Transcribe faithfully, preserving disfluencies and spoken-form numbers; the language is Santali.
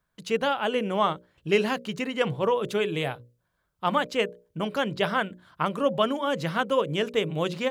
ᱪᱮᱫᱟᱜ ᱟᱞᱮ ᱱᱚᱶᱟ ᱞᱮᱞᱦᱟ ᱠᱤᱪᱨᱤᱡ ᱮᱢ ᱦᱚᱨᱚᱜ ᱚᱪᱚᱭᱮᱫ ᱞᱮᱭᱟ ? ᱟᱢᱟᱜ ᱪᱮᱫ ᱱᱚᱝᱠᱟᱱ ᱡᱟᱦᱟᱱ ᱟᱸᱜᱨᱚᱯ ᱵᱟᱹᱱᱩᱜᱼᱟ ᱡᱟᱦᱟᱸ ᱫᱚ ᱧᱮᱞᱛᱮ ᱢᱚᱡ ᱜᱮᱭᱟ ?